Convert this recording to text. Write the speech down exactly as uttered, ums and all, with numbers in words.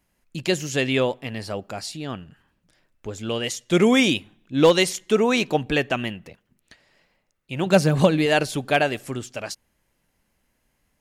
¿Y qué sucedió en esa ocasión? Pues lo destruí, lo destruí completamente. Y nunca se va a olvidar su cara de frustración.